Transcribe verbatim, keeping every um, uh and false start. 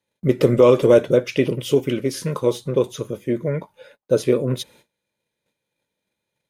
Mit dem World Wide Web steht uns so viel Wissen kostenlos zur Verfügung, dass wir uns